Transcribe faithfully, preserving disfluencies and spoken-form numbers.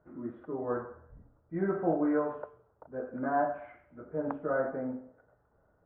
restored. Beautiful wheels that match the pinstriping.